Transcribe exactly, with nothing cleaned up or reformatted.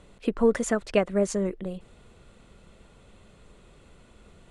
She pulled herself together resolutely.